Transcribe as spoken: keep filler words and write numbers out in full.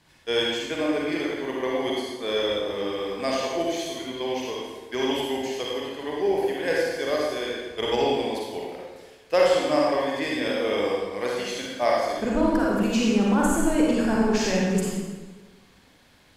Чемпионаты мира, которые проводит наше общество, ввиду того, что Белорусское общество охотников и рыболовов является федерацией рыболовного спорта. Также на проведение различных акций. Рыбалка – увлечение массовое и хорошее.